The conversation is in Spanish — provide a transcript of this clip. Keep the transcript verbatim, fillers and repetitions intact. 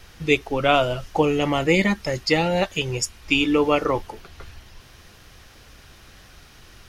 Decorada con la madera tallada en estilo barroco.